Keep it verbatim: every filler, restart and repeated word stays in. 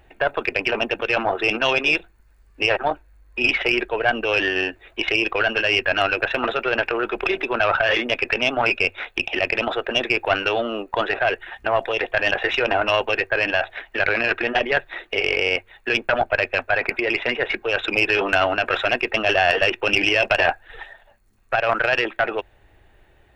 porque tranquilamente podríamos eh, no venir, digamos, y seguir cobrando el y seguir cobrando la dieta. No, lo que hacemos nosotros de nuestro bloque político, una bajada de línea que tenemos y que y que la queremos sostener, que cuando un concejal no va a poder estar en las sesiones o no va a poder estar en las, en las reuniones plenarias, eh, lo instamos para que para que pida licencia si puede asumir una una persona que tenga la, la disponibilidad para para honrar el cargo.